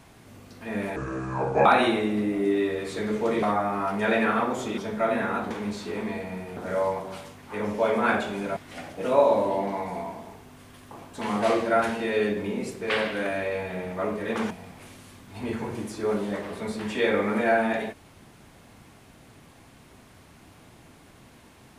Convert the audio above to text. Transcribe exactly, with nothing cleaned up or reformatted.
Eh, poi essendo fuori ma mi allenavo, sì, ho sempre allenato insieme, però ero un po' ai margini della... però insomma valuterà anche il mister, eh, valuteremo le mie condizioni, ecco, sono sincero, non è...